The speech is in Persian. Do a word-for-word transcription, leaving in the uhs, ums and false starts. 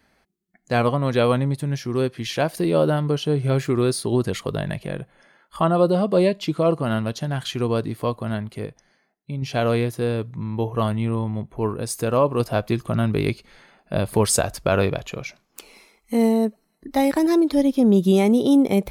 در واقع نوجوانی میتونه شروع پیشرفت یه آدم باشه یا شروع سقوطش، خدای نکرده. خانواده‌ها باید چیکار کنن و چه نقشی رو باید ایفا کنن که این شرایط بحرانی رو پر اضطراب رو تبدیل کنن به یک فرصت برای بچه‌هاشون؟ دقیقاً همینطوری که میگی، یعنی این